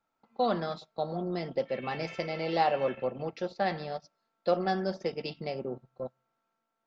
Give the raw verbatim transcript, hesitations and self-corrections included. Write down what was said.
Los conos comúnmente permanecen en el árbol por muchos años, tornándose gris negruzco.